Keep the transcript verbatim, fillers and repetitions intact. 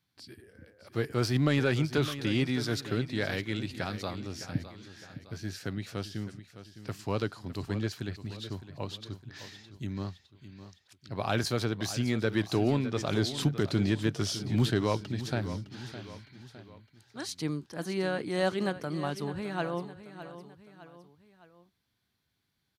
Aber was immer dahinter steht, ist, es könnte ja eigentlich ganz anders sein. Das ist für mich fast der Vordergrund, auch wenn wir es vielleicht nicht so ausdrücken, immer. Aber alles, was ja der Besingende betont, dass alles zubetoniert wird, das muss ja überhaupt nicht sein. Das stimmt. Also ihr, ihr erinnert dann mal so, hey, hallo.